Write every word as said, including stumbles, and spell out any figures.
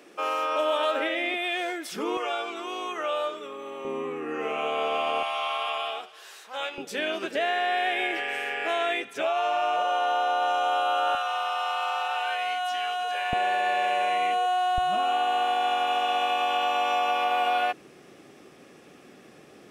while here's hurrah-lurrah-lurrah, until the day I die, till the day I